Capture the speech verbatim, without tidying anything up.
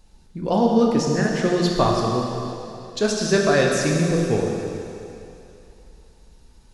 You all look as natural as possible, just as if I had seen you before.